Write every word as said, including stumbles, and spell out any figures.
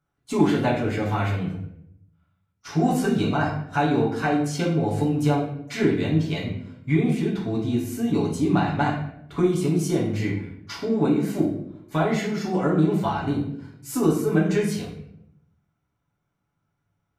就是在这时发生的。除此以外，还有开阡陌封疆、治原田、允许土地私有及买卖、推行县制、出为赋、凡诗书而明法令、色司门之请。